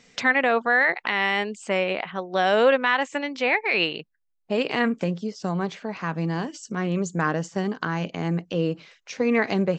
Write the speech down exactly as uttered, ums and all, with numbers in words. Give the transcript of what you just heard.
turn it over and say hello to Madison and Jerry. Hey, Em, thank you so much for having us. My name is Madison. I am a trainer and